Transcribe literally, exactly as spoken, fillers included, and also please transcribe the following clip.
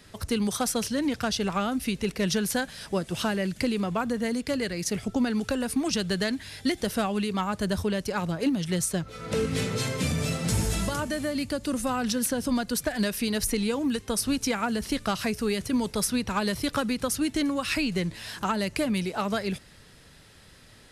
وقت المخصص للنقاش العام في تلك الجلسة، وتحال الكلمة بعد ذلك لرئيس الحكومة المكلف مجددا للتفاعل مع تدخلات أعضاء المجلس. بعد ذلك ترفع الجلسة ثم تستأنف في نفس اليوم للتصويت على الثقة، حيث يتم التصويت على الثقة بتصويت وحيد على كامل أعضاء الحكومة.